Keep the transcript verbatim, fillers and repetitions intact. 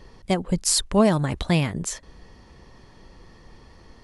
that would spoil my plans.